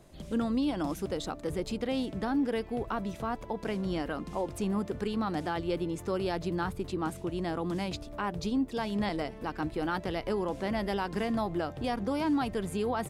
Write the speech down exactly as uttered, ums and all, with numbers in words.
În o mie nouă sute șaptezeci și trei, Dan Grecu a bifat o premieră. A obținut prima medalie din istoria gimnasticii masculine românești, argint la inele, la campionatele europene de la Grenoble, iar doi ani mai târziu a